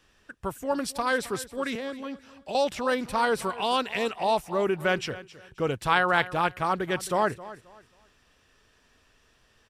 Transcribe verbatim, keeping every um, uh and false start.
Performance tires for sporty handling, all-terrain tires for on- and off-road adventure. Go to Tire Rack dot com to get started.